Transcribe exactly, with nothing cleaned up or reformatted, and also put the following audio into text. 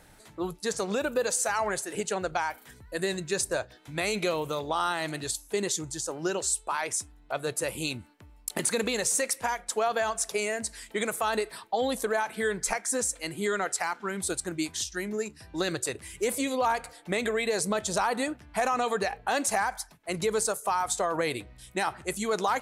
Just a little bit of sourness that hits you on the back, and then just the mango, the lime, and just finish with just a little spice of the Tajín. It's gonna be in a six pack, twelve ounce cans. You're gonna find it only throughout here in Texas and here in our tap room, so it's gonna be extremely limited. If you like Mangarita as much as I do, head on over to Untappd and give us a five star rating. Now, if you would like